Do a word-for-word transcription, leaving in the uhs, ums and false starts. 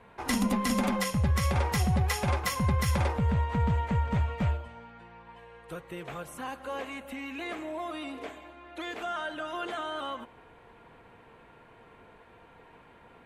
तते भरसा करिथिले मुई तुई गालु लव